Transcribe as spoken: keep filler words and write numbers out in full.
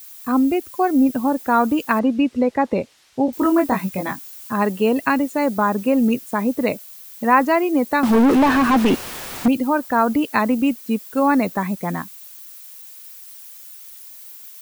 ᱟᱢᱵᱮᱫᱠᱚᱨ ᱢᱤᱫᱦᱚᱲ ᱠᱟᱹᱣᱰᱤ ᱟᱹᱨᱤᱵᱤᱫ ᱞᱮᱠᱟᱛᱮ ᱩᱯᱨᱩᱢᱮ ᱛᱟᱦᱮᱸᱠᱟᱱᱟ ᱟᱨ ᱜᱮᱞᱟᱨᱮᱥᱟᱭ ᱵᱟᱨᱜᱮᱞ ᱢᱤᱛ ᱥᱟᱹᱦᱤᱛᱨᱮ ᱨᱟᱡᱽᱟᱹᱨᱤ ᱱᱮᱛᱟ ᱦᱩᱭᱩᱜ ᱞᱟᱦᱟ ᱦᱟᱹᱵᱤᱡ ᱢᱤᱫᱦᱚᱲ ᱠᱟᱹᱣᱰᱤ ᱟᱹᱨᱤᱵᱤᱫ ᱡᱤᱵᱠᱟᱹᱣᱟᱱᱮ ᱛᱟᱦᱮᱸᱠᱟᱱᱟ ᱾